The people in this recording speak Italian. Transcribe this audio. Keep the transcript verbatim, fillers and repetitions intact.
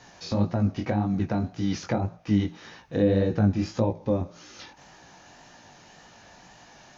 ci sono tanti cambi, tanti scatti, eh, tanti stop.